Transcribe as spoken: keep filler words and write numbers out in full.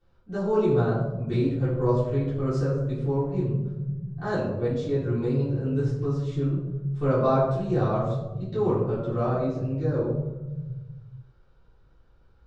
The holy man bade her prostrate herself before him, and when she had remained in this position for about three hours, he told her to rise and go.